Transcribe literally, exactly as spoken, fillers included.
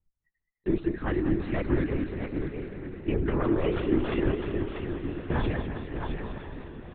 There's a kind of integrity in the relationship.